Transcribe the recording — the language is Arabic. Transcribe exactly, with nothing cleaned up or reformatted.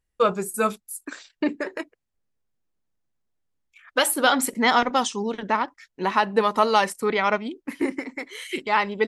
ايوه بالظبط. بس بقى مسكناه اربع شهور دعك لحد ما طلع ستوري عربي. يعني